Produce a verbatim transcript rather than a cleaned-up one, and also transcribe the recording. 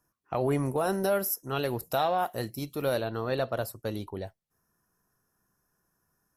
A Wim Wenders no le gustaba el título de la novela para su película.